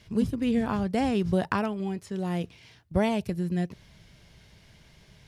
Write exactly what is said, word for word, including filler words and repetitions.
We could be here all day, but I don't want to like brag because there's nothing.